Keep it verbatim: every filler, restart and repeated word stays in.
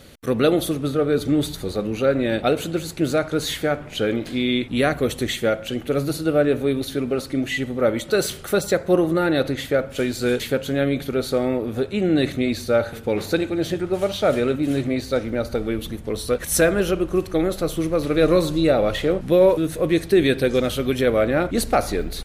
Problemów służby zdrowia jest mnóstwo, zadłużenie, ale przede wszystkim zakres świadczeń i jakość tych świadczeń, która zdecydowanie w województwie lubelskim musi się poprawić. To jest kwestia porównania tych świadczeń z świadczeniami, które są w innych miejscach w Polsce, niekoniecznie tylko w Warszawie, ale w innych miejscach i miastach wojewódzkich w Polsce. Chcemy, żeby, krótko mówiąc, ta służba zdrowia rozwijała się, bo w obiektywie tego naszego działania jest pacjent.